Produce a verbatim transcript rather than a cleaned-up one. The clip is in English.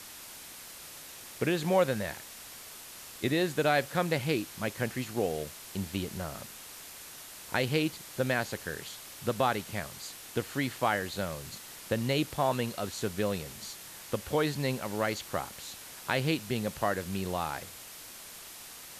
But it is more than that. It is that I have come to hate my country's role in Vietnam. I hate the massacres, the body counts, the free fire zones, the napalming of civilians, the poisoning of rice crops. I hate being a part of My Lai.